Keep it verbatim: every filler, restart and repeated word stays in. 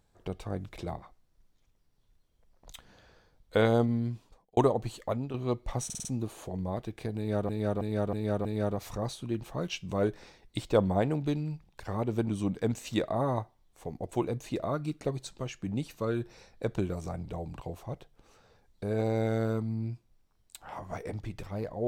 Dateien klar. Ähm, oder ob ich andere passende Formate kenne. Ja, da, ja, da, ja, da, ja, da, ja, da fragst du den Falschen, weil ich der Meinung bin, gerade wenn du so ein M vier A, vom, obwohl M vier A geht, glaube ich, zum Beispiel nicht, weil Apple da seinen Daumen drauf hat. Ähm, bei M P drei auch.